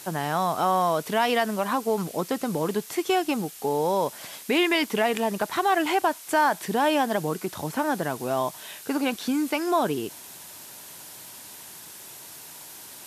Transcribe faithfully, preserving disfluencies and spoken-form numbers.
잖아요. 어, 드라이라는 걸 하고 어떨 땐 머리도 특이하게 묶고 매일매일 드라이를 하니까 파마를 해봤자 드라이 하느라 머릿결이 더 상하더라고요. 그래서 그냥 긴 생머리